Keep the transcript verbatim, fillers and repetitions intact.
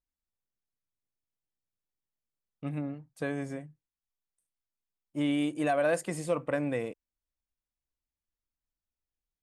Ujú, sí, sí, sí. Y, y la verdad es que sí sorprende.